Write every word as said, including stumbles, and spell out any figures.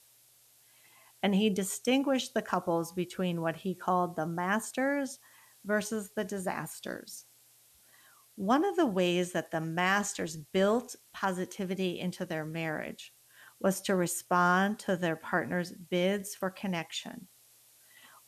And he distinguished the couples between what he called the masters versus the disasters. One of the ways that the masters built positivity into their marriage was to respond to their partner's bids for connection.